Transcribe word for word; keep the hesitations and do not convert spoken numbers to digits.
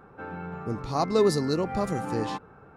When Pablo was a little pufferfish,